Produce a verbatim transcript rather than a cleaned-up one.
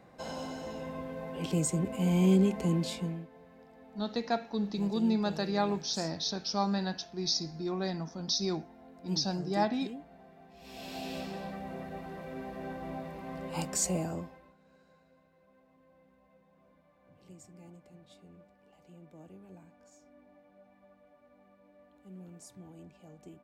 Releasing any tension. No té cap contingut ni material obscè, sexualment explícit, violent, ofensiu, incendiari. Exhale. Releasing any tension, letting your body relax. And once more, inhale deep.